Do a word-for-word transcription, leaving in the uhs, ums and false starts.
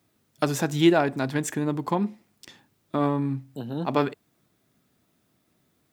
Also es hat jeder halt einen Adventskalender bekommen. Ähm, mhm. Aber